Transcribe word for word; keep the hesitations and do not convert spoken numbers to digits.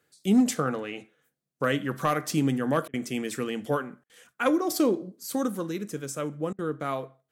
internally, right? Your product team and your marketing team is really important. I would also sort of related to this, I would wonder about